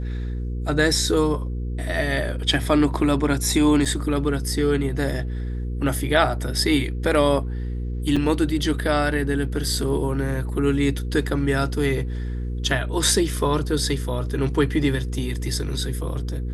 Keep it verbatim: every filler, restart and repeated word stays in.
Adesso eh, cioè, fanno collaborazioni su collaborazioni ed è una figata, sì, però il modo di giocare delle persone, quello lì, tutto è cambiato e cioè o sei forte o sei forte, non puoi più divertirti se non sei forte.